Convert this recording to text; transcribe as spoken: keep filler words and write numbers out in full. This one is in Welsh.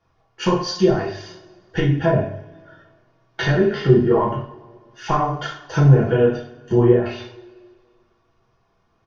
Trotskiaeth, peipen, cerrig llwyddiant, ffawt tangnefedd, fwyell.